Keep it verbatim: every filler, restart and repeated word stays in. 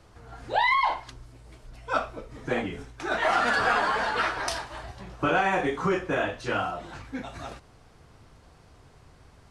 Thank you. But I had to quit that job.